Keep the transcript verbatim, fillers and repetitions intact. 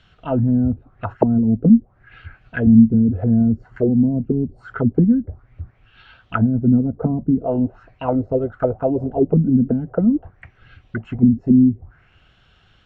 I'll have a file open and it has four modules configured. I have another copy of Argus five thousand open in the background, which you can see